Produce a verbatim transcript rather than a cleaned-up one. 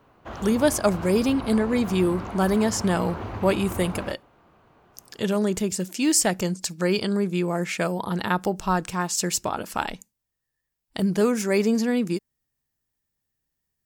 Leave us a rating and a review letting us know what you think of it. It only takes a few seconds to rate and review our show on Apple Podcasts or Spotify. And those ratings and reviews